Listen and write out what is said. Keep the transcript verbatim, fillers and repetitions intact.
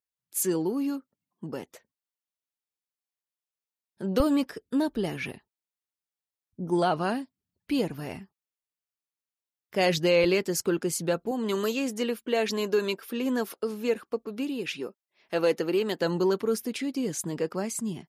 Целую, Бет. Домик на пляже. Глава первая. Каждое лето, сколько себя помню, мы ездили в пляжный домик Флинов вверх по побережью. В это время там было просто чудесно, как во сне.